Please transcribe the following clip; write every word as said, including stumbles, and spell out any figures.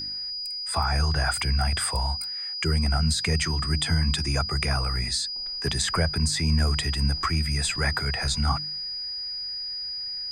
Filed after nightfall, during an unscheduled return to the upper galleries. The discrepancy noted in the previous record has not